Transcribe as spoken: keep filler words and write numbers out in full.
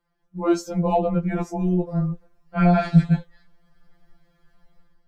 Worse than Bald and the Beautiful. Uh,